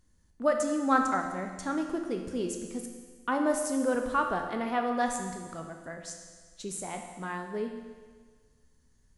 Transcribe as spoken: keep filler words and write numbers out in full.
What do you want, Arthur? Tell me quickly, please, because I must soon go to Papa, and I have a lesson to look over first, she said, mildly.